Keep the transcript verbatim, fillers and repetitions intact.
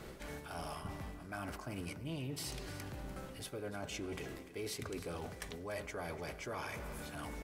uh, amount of cleaning it needs is whether or not you would basically go wet, dry, wet, dry. So